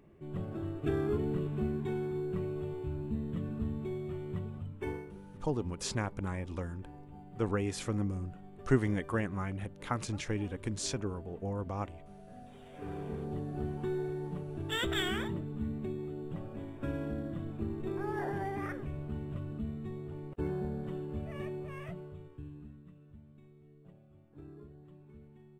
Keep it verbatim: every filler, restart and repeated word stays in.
Told him what Snap and I had learned, the rays from the moon, proving that Grantline had concentrated a considerable ore body.